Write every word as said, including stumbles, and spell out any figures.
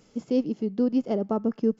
It's safe if you do this at a barbecue